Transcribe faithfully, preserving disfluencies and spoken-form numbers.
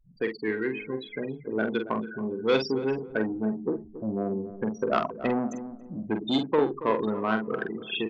takes the original string, the lambda function reverses it by using it, and then prints it out. And the default Kotlin library is